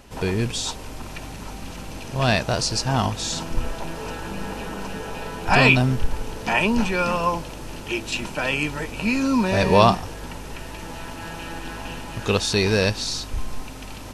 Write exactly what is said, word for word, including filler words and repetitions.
Boobs. Wait, that's his house. Hey, them. Angel, it's your favourite human. Wait, what? I've got to see this.